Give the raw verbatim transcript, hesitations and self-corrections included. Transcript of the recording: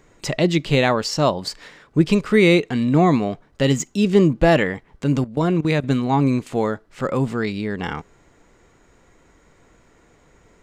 To educate ourselves, we can create a normal that is even better than the one we have been longing for for over a year now.